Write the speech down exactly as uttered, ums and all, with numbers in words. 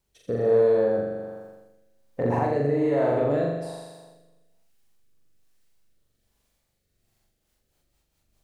آه، الحاجة دي جماد.